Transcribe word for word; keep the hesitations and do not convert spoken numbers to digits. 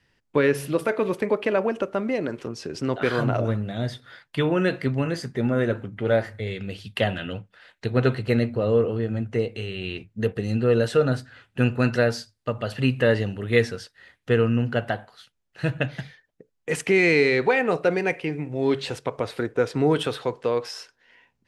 Pues los tacos los tengo aquí a la vuelta también, entonces no pierdo Ah, nada. buenazo. Qué bueno, qué bueno ese tema de la cultura eh, mexicana, ¿no? Te cuento que aquí en Ecuador, obviamente, eh, dependiendo de las zonas, tú encuentras papas fritas y hamburguesas, pero nunca tacos. Es que, bueno, también aquí hay muchas papas fritas, muchos hot dogs.